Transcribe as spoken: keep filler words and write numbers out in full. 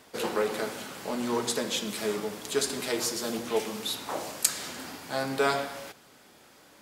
breaker on your extension cable, just in case there's any problems. And uh,